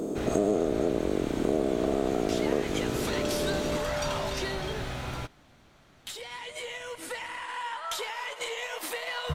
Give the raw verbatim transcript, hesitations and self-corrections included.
Can you feel? Can you feel?